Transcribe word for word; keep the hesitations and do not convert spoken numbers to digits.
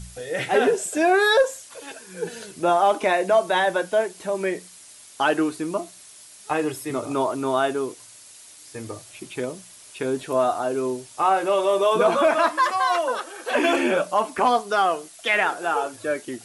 Yeah. Are you serious? No, okay, not bad, but don't tell me idol Simba. Idol Simba. No, no, no idol Simba. 제일, 제일 좋아 idol. Ah, no, no, no, no, no, no, no. Of course, no. Get out. No, I'm joking.